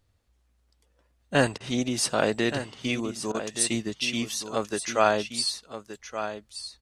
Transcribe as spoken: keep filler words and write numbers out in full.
And he decided and he, he would decided go to see the chiefs of the tribes of the tribes